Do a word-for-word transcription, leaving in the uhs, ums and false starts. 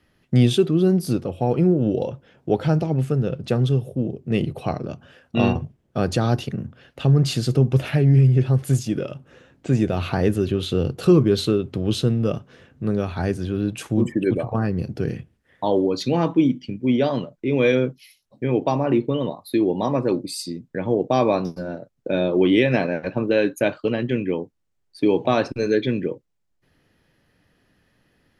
你是独生子的话，因为我我看大部分的江浙沪那一块儿的啊嗯啊家庭，他们其实都不太愿意让自己的自己的孩子，就是特别是独生的那个孩子，就是出出去对出去吧？外面。对。哦，我情况还不一挺不一样的，因为因为我爸妈离婚了嘛，所以我妈妈在无锡，然后我爸爸呢，呃，我爷爷奶奶他们在在河南郑州，所以我爸现在在郑州。